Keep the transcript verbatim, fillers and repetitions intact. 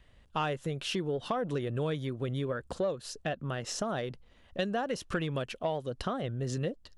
I think she will hardly annoy you when you are close at my side, and that is pretty much all the time, isn't it?